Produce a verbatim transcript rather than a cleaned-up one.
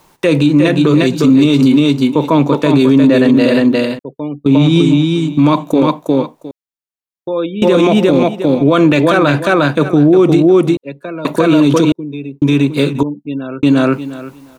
tagi neɗɗo e jinneji ko konko tagi windere nde ko yi makko makko ko yiide makko wonde kala kala e ko woodi woodi e kala ko ina jokkondiri e gomɗinal